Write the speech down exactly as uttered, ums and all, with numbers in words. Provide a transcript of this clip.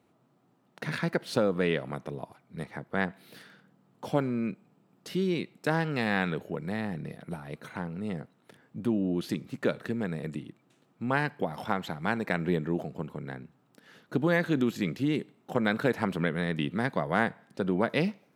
คล้ายๆกับเซอร์เวย์ออกมาตลอดนะครับว่าคนที่จ้างงานหรือหัวหน้าเนี่ยหลายครั้งเนี่ยดูสิ่งที่เกิดขึ้นมาในอดีตมากกว่าความสามารถในการเรียนรู้ของคนคนนั้นคือพูดง่ายๆคือดูสิ่งที่คนนั้นเคยทำสำเร็จในอดีตมากกว่าว่าจะดูว่าเอ๊ะ